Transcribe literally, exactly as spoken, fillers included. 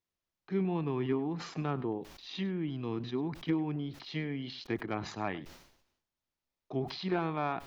雲の様子など周囲の状況に注意してください。こちらは